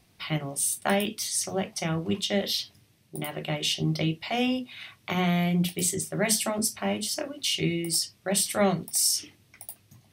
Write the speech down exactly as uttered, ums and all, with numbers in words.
panel state, select our widget, navigation D P, and this is the restaurants page, so we choose restaurants.